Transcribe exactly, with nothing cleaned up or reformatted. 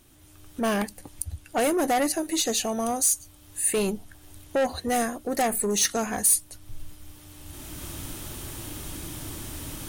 مرد: آیا مادرتان پیش شماست؟ فین: اوه نه، او در فروشگاه است.